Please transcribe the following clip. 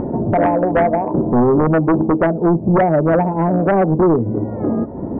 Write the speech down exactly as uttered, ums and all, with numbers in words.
terlalu banyak. Ini membuktikan usia hanyalah angka gitu.